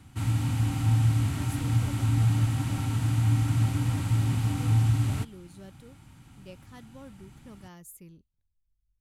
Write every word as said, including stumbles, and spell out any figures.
লৈ যোৱাটো দেখাত বৰ দুখ লগা আছিল।